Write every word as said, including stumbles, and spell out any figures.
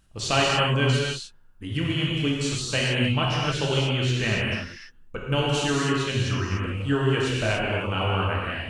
Aside from this, the Union fleet sustained much miscellaneous damage, but no serious injury in the furious battle of an hour and a half.